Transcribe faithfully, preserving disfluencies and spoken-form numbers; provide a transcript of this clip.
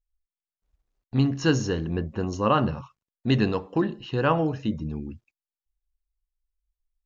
Mi nettazzal medden ẓran-aɣ, mi d-neqqel kra ur t-id-newwi.